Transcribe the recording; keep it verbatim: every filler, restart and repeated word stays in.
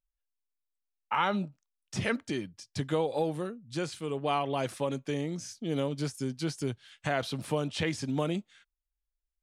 I'm tempted to go over just for the wildlife fun and things, you know, just to just to have some fun chasing money.